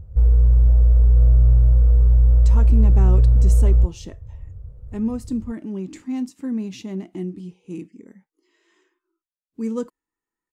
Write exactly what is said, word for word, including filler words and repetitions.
talking about discipleship, and most importantly, transformation and behavior. We look